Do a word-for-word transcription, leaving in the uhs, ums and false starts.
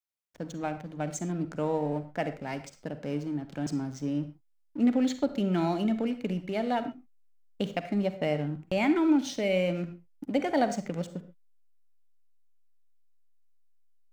Θα τους βάλ, θα του βάλεις ένα μικρό καρεκλάκι στο τραπέζι να τρώνες μαζί. Είναι πολύ σκοτεινό, είναι πολύ creepy, αλλά έχει κάποιο ενδιαφέρον. Εάν όμως ε, δεν καταλάβεις ακριβώς πώς